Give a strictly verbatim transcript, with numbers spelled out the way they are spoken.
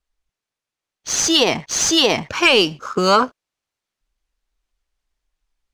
谢谢配合。